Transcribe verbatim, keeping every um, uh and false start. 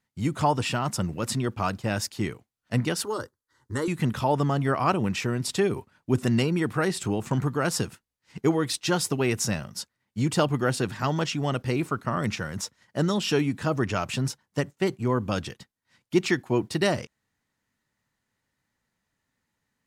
You call the shots on what's in your podcast queue. And guess what? Now you can call them on your auto insurance too with the Name Your Price tool from Progressive. It works just the way it sounds. You tell Progressive how much you want to pay for car insurance, and they'll show you coverage options that fit your budget. Get your quote today.